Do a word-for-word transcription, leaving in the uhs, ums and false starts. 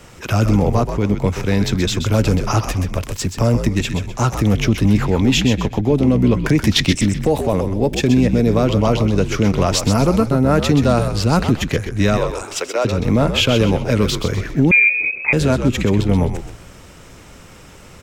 radimo ovakvu jednu konferenciju gdje su građani aktivni participanti, gdje ćemo aktivno čuti njihovo mišljenje, koliko god ono bilo kritički ili pohvalno, uopće nije meni važno, važno mi da čujem glas naroda na način da zaključke dijaloga sa građanima šaljemo Europskoj uniji, te zaključke uzmemo